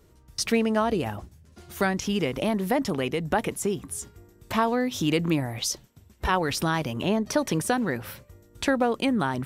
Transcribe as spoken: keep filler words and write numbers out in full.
streaming audio, front heated and ventilated bucket seats, power heated mirrors, power sliding and tilting sunroof, turbo inline